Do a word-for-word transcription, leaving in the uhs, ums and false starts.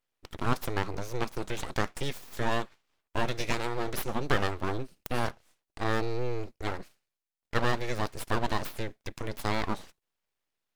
nachzumachen. Das macht es natürlich attraktiv für Leute, die gerne mal ein bisschen rumballern wollen. Ja. Ähm, ja. Aber wie gesagt, ich glaube, da ist die, die Polizei auch